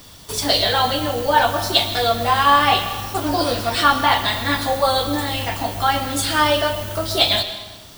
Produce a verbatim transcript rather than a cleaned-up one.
เฉยแล้วเราไม่รู้อะเราก็เขียนเติมได้คนอื่นเขาทำแบบนั้นน่ะเขาเวิร์กไงแต่ของก้อยไม่ใช่ก็ก็เขียนอย่าง